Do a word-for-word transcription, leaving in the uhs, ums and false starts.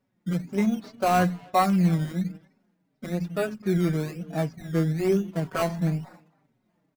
The film stars Paul Newman in his first studio role as Basil the Craftsman.